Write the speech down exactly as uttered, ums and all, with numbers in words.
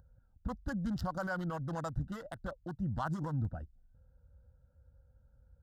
প্রত্যেক দিন সকালে আমি নর্দমাটা থেকে একটা অতি বাজে গন্ধ পাই।